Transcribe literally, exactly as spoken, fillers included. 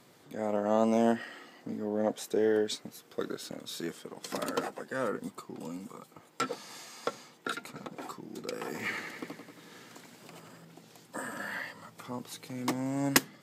Got her on there. Let me go run upstairs. Let's plug this in and see if it'll fire up. I got it in cooling, but it's kind of a cool day. Alright, my pumps came on.